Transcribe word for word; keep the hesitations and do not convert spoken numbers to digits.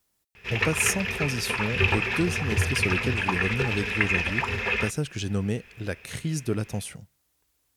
On passe sans transition au deuxième extrait sur lequel je voulais revenir avec vous aujourd'hui, passage que j'ai nommé « La crise de l'attention ».